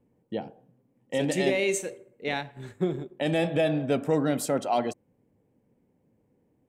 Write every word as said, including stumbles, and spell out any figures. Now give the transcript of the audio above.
Yeah. And so two and, days, yeah. And then, then the program starts August